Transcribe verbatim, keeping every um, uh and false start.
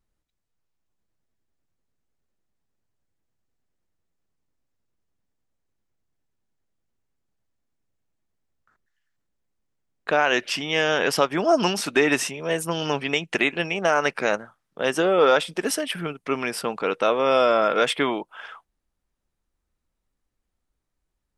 Cara, eu tinha. Eu só vi um anúncio dele, assim, mas não, não vi nem trailer nem nada, cara. Mas eu, eu acho interessante o filme do Premonição, cara. Eu tava. Eu acho que eu.